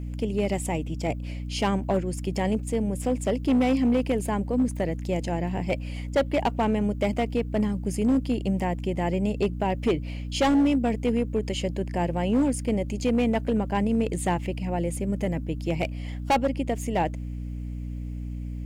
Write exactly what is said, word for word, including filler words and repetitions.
के लिए रसाई दी जाए। शाम और रूस की जानिब से मुसलसल कीमियाई हमले के इल्जाम को मुस्तरद किया जा रहा है, जबकि अक़वाम मुत्तहिदा के पनाह गुज़ीनों की इमदाद के इदारे ने एक बार फिर शाम में बढ़ते हुए पुरतशद्दुद कार्रवाइयों और उसके नतीजे में नकल मकानी में इजाफे के हवाले से मुतनब्बे किया है। खबर की तफसीलात।